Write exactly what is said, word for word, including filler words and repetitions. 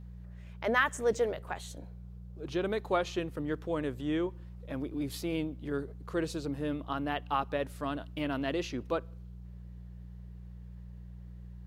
And that's a legitimate question. Legitimate question from your point of view, and we, we've seen your criticism of him on that op-ed front and on that issue. But